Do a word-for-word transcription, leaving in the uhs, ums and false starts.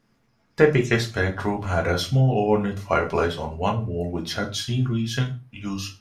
Tepique's bedroom had a small ornate fireplace on one wall which had seen recent use.